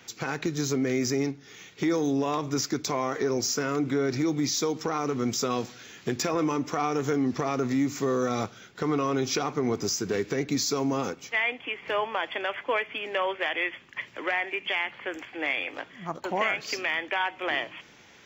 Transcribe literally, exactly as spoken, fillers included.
This package is amazing. He'll love this guitar. It'll sound good. He'll be so proud of himself. And tell him I'm proud of him and proud of you for uh, coming on and shopping with us today. Thank you so much. Thank you so much. And, of course, he knows that is Randy Jackson's name. Of so course. Thank you, man. God bless.